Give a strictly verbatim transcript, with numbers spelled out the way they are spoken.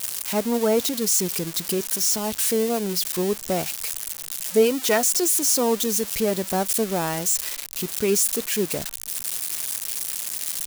Hadden waited a second to get the sight fair on his broad back. Then, just as the soldiers appeared above the rise, he pressed the trigger.